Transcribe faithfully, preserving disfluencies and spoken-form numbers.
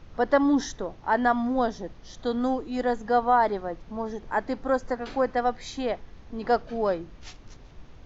Потому что она может, что ну и разговаривать может, а ты просто какой-то вообще никакой.